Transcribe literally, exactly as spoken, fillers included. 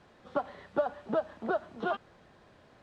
B, b, b, b, b.